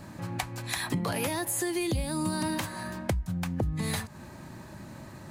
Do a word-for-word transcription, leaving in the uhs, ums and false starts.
Бояться велела.